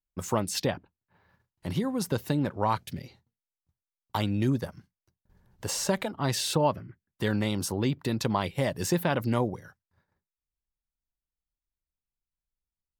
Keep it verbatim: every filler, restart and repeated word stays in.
the front step. And here was the thing that rocked me. I knew them. The second I saw them, their names leaped into my head as if out of nowhere.